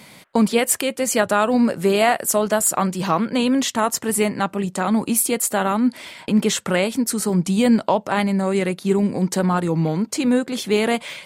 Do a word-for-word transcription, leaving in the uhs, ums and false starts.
Und jetzt geht es ja darum, wer soll das an die Hand nehmen? Staatspräsident Napolitano ist jetzt daran, in Gesprächen zu sondieren, ob eine neue Regierung unter Mario Monti möglich wäre.